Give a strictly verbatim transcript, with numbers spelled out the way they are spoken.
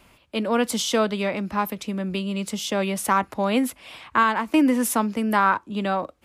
in order to show that you're an imperfect human being, you need to show your sad points. And I think this is something that, you know,